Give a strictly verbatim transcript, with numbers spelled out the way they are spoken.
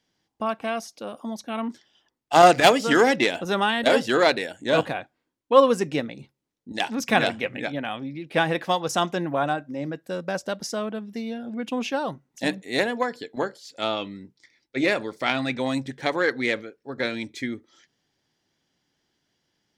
podcast uh, almost got him? Uh, that was, was your it, idea. Was it my idea? That was your idea. Yeah. Okay. Well, it was a gimme. Yeah. It was kind yeah, of a gimme. Yeah. You know, you kind of had to come up with something. Why not name it the best episode of the uh, original show? So. And, and it works. It works. Um, but yeah, we're finally going to cover it. We have. We're going to